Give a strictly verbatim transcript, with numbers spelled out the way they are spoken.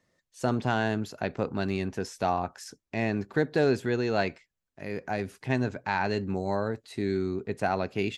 Sometimes I put money into stocks, and crypto is really like, I, I've kind of added more to its allocation.